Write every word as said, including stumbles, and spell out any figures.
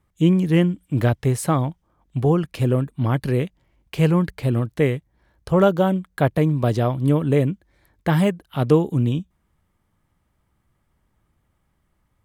ᱤᱧ ᱨᱮᱱ ᱜᱟᱛᱮ ᱥᱟᱶ ᱵᱚᱞ ᱠᱷᱮᱞᱳᱰ ᱢᱟᱴᱷᱨᱮ ᱠᱷᱮᱞᱳᱰ ᱠᱷᱮᱞᱳᱰᱛᱮ ᱛᱷᱚᱲᱟᱜᱟᱱ ᱠᱟᱴᱟᱧ ᱵᱟᱡᱟᱣ ᱧᱚᱜ ᱞᱮᱱ ᱛᱟᱦᱮᱸᱫ ᱟᱫᱚ ᱩᱱᱤ